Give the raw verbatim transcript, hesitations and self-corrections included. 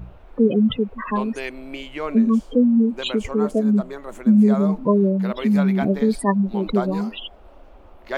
donde millones de personas tienen también referenciado que la provincia de Alicante es montaña.